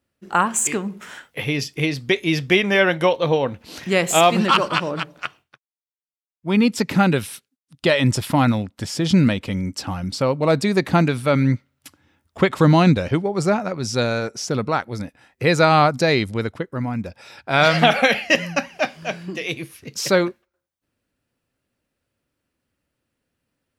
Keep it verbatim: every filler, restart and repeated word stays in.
Ask him. He's he's he's been there and got the horn. Yes, um, been there, got the horn. We need to kind of get into final decision making time. So, will I do the kind of um, quick reminder? Who? What was that? That was uh, Cilla Black, wasn't it? Here's our Dave with a quick reminder. Um, Dave. So.